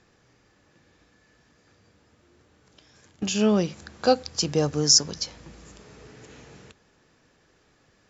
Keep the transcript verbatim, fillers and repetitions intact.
джой как тебя вызвать